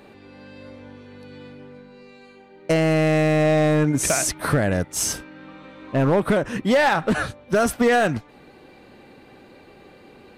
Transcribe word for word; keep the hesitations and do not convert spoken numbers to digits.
And Cut. credits. And roll credit. Yeah! That's the end.